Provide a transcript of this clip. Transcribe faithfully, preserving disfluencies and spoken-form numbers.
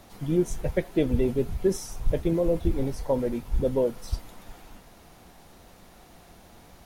deals effectively with this etymology in his comedy, "The Birds".